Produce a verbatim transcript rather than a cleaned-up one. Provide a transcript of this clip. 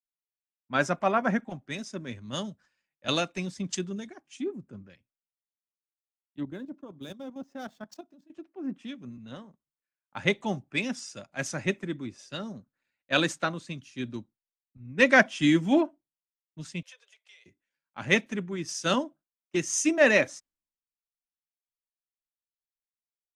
Mas a palavra recompensa, meu irmão, ela tem um sentido negativo também. E o grande problema é você achar que só tem um sentido positivo. Não. A recompensa, essa retribuição, ela está no sentido negativo, no sentido de que a retribuição que se merece.